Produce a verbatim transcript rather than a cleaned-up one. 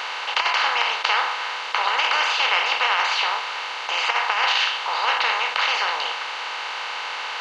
quatre Américains pour négocier la libération des Apaches retenus prisonniers.